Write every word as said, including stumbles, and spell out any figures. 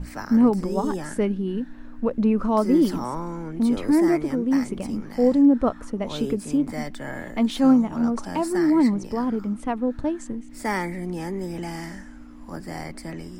"No, what?" said he. "What do you call these?" And he turned over the leaves again, holding the book so that she could see them, and showing that almost every one was blotted in several places.